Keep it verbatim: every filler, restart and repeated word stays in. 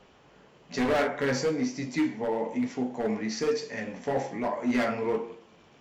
Gerald Crescent, Institute for Infocomm Research, and Fourth Lok Yang Road.